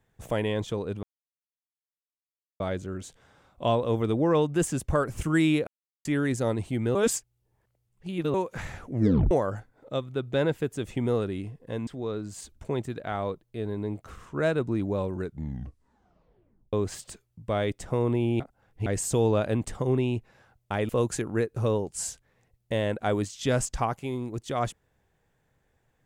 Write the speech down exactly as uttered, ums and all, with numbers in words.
financial advisors all over the world. This is part three of the series on humility. He more of the benefits of humility, and was pointed out in an incredibly well-written post by Tony Isola and Tony I folks at Ritholtz. And I was just talking with Josh